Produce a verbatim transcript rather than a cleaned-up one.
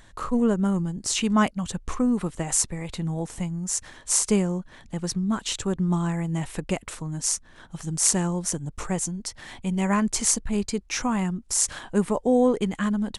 cooler moments she might not approve of their spirit in all things, still there was much to admire in their forgetfulness of themselves and the present, in their anticipated triumphs over all inanimate